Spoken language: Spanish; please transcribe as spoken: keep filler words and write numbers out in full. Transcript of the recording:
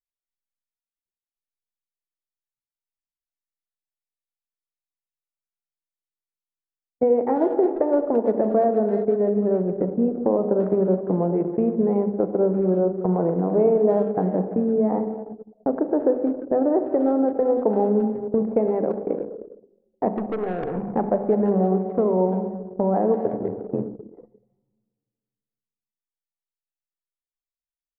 Eh, a veces tengo como que temporadas donde sí leo libros de este tipo, otros libros como de fitness, otros libros como de novelas, fantasía, o cosas así. La verdad es que no, no tengo como un, un género que así que me apasione mucho o, o algo, pero sí.